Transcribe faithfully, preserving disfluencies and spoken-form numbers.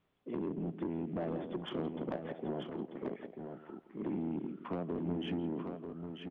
des balastructures pratiquement toutes les points de mesure